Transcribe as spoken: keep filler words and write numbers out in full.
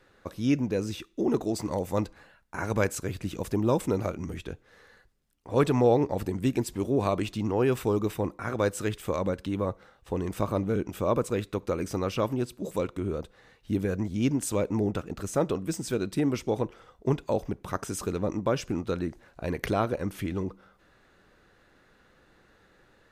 Auch jeden, der sich ohne großen Aufwand arbeitsrechtlich auf dem Laufenden halten möchte. Heute Morgen auf dem Weg ins Büro habe ich die neue Folge von Arbeitsrecht für Arbeitgeber von den Fachanwälten für Arbeitsrecht Doktor Alexander Scharfenjetz-Buchwald gehört. Hier werden jeden zweiten Montag interessante und wissenswerte Themen besprochen und auch mit praxisrelevanten Beispielen unterlegt. Eine klare Empfehlung.